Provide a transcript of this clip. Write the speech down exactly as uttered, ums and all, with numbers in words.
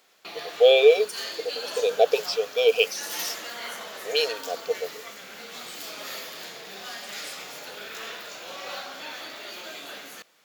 Uno puede por lo menos tener la pensión de vejez, mínima por lo menos.